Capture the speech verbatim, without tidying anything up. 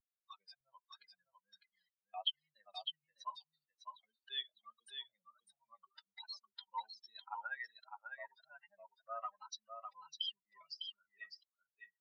가게 생각을 가게 생각을 나중에 내가 나중에서 절대 절대 나는 상황을 다시 돌아오지 않아야겠다 않아야겠다라고 생각하고 나라고 나진다라고 기억이 기억이